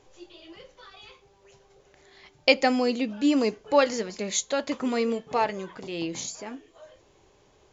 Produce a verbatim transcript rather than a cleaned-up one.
это мой любимый пользователь что ты к моему парню клеешься